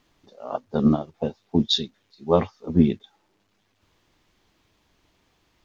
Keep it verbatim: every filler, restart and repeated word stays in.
A dyna'r peth pwysig, ti werth y byd.